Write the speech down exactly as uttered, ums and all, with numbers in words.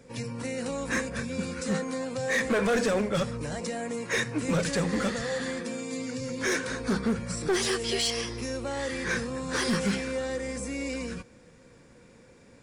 मैं मर जाऊंगा, मर जाऊंगा। I love you, Shane. I love you.